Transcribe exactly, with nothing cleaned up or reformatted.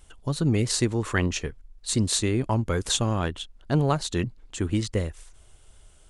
was a mere civil friendship, sincere on both sides, and lasted to his death.